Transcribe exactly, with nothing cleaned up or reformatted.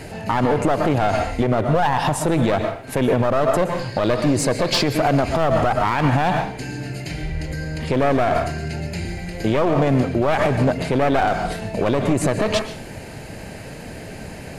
عن إطلاقها لمجموعة حصرية في الإمارات، والتي ستكشف النقاب عنها خلال يوم واحد خلال والتي ستكشف